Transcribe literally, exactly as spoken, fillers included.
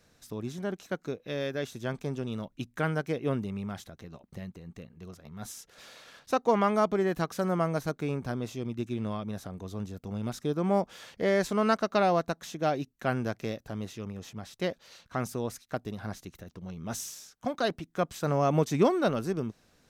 オリジナル企画、えー、題してじゃんけんジョニーの一巻だけ読んでみましたけど、てんてんてんでございます。昨今漫画アプリでたくさんの漫画作品試し読みできるのは皆さんご存知だと思いますけれども、えー、その中から私が一巻だけ試し読みをしまして感想を好き勝手に話していきたいと思います。今回ピックアップしたのはもう一度読んだのは随分